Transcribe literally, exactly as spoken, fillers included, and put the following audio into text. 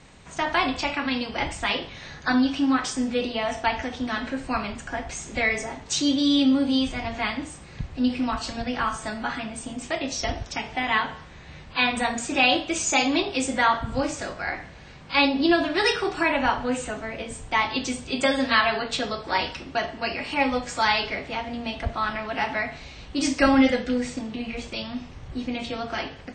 Stop by to check out my new website. Um, you can watch some videos by clicking on performance clips. There's uh, T V, movies, and events, and you can watch some really awesome behind-the-scenes footage, so check that out. And um, today, this segment is about voiceover. And you know, the really cool part about voiceover is that it just it doesn't matter what you look like, what, what your hair looks like, or if you have any makeup on or whatever. You just go into the booth and do your thing, even if you look like